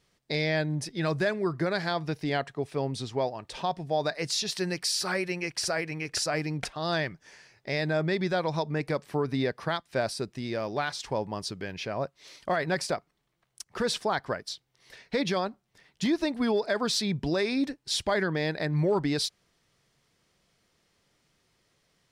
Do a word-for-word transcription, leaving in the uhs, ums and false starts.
And, you know, then we're going to have the theatrical films as well on top of all that. It's just an exciting, exciting, exciting time. And uh, maybe that'll help make up for the uh, crap fest that the uh, last twelve months have been, shall it? All right, next up. Chris Flack writes, "Hey, John, do you think we will ever see Blade, Spider-Man, and Morbius